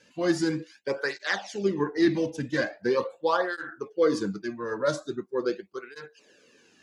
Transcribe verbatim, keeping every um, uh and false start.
poison that they actually were able to get. They acquired the poison, but they were arrested before they could put it in.